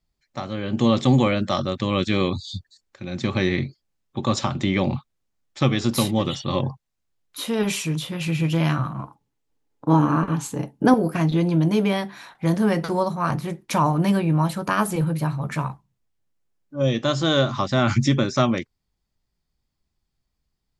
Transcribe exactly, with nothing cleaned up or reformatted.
打的人多了，中国人打的多了就可能就会不够场地用了，特别是周末的时候。确实确实是这样。哇塞，那我感觉你们那边人特别多的话，就是找那个羽毛球搭子也会比较好找。对，但是好像基本上每